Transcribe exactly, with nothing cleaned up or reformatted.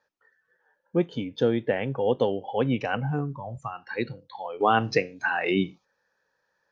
Wiki 最頂嗰度可以揀香港繁體同台灣正體